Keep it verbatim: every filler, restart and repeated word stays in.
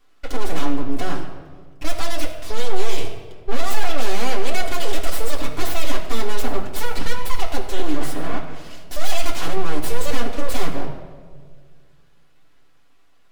통해서 나온 겁니다. 그랬더니 이제 부인이 뭔 소리냐, 우리 남편이 이렇게 진짜 백팔 살이 왔다 하면서 엄청 편집했던 게임이었어요. 부인이 다 다른 거예요. 진실하고 편지하고.